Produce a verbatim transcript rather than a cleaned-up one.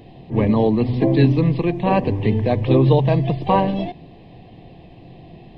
When all the citizens retire to take their clothes off and perspire,